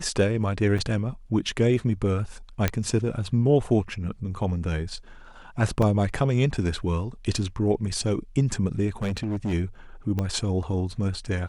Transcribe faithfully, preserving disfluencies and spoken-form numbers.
This day, my dearest Emma, which gave me birth, I consider as more fortunate than common days, as by my coming into this world it has brought me so intimately acquainted with you, who my soul holds most dear.